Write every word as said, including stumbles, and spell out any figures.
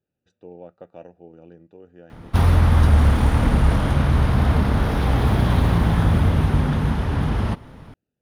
vaikka karhuun ja lintuihin ja ihmisiin.